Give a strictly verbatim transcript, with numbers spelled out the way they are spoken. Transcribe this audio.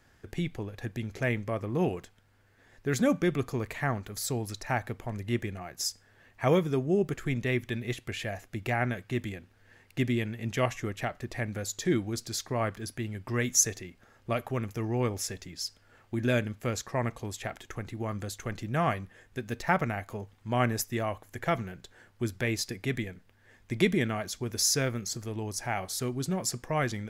the people that had been claimed by the Lord. There is no biblical account of Saul's attack upon the Gibeonites. However, the war between David and Ishbosheth began at Gibeon. Gibeon in Joshua chapter ten verse two was described as being a great city, like one of the royal cities. We learn in First Chronicles chapter twenty-one verse twenty-nine that the tabernacle, minus the Ark of the Covenant, was based at Gibeon. The Gibeonites were the servants of the Lord's house, so it was not surprising